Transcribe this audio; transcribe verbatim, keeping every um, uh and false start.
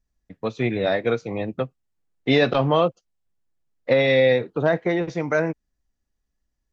hay posibilidad de crecimiento. Y de todos modos, eh, tú sabes que ellos siempre han